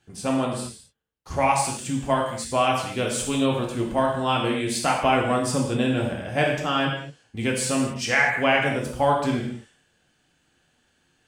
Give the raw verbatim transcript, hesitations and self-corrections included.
and someone's crossed the two parking spots, you got to swing over through a parking lot, maybe you stop by, run something in ahead of time, you got some jackwagon that's parked in